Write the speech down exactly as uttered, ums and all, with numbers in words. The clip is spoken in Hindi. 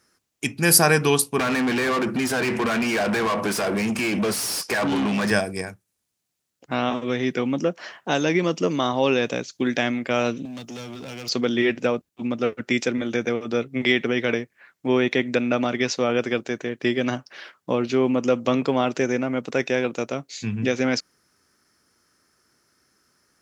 इतने सारे दोस्त पुराने मिले और इतनी सारी पुरानी यादें वापस आ गई कि बस क्या बोलूं, हम्म। मजा आ गया। हाँ वही तो मतलब अलग ही मतलब माहौल रहता है स्कूल टाइम का। मतलब अगर सुबह लेट जाओ तो मतलब टीचर मिलते थे उधर गेट पे ही खड़े। वो एक एक डंडा मार के स्वागत करते थे, ठीक है ना। और जो मतलब बंक मारते थे ना, मैं पता क्या करता था। हम्म। जैसे मैं